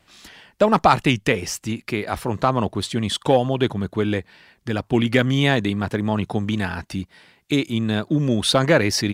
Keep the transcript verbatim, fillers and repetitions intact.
Da una parte i testi, che affrontavano questioni scomode come quelle della poligamia e dei matrimoni combinati, e in Ummu Sangaré si